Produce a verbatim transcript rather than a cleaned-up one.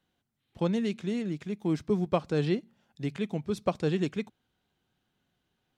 Prenez les clés, les clés que je peux vous partager, les clés qu'on peut se partager, les clés